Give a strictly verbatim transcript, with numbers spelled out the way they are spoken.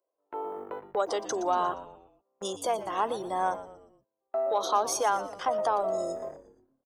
我的主啊，你在哪里呢？我好想看到你。